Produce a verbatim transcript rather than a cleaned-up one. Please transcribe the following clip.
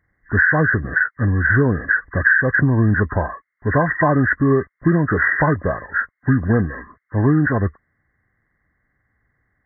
decisiveness, and resilience that sets Marines apart. With our fighting spirit, we don't just fight battles, we win them. Marines are the